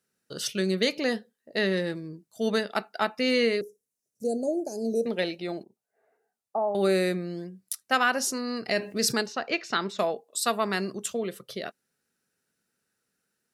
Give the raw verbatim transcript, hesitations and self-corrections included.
slynge-vikle øh, gruppe, og, og det bliver nogle gange lidt en religion. Og øh, der var det sådan, at hvis man så ikke samsov, så var man utrolig forkert.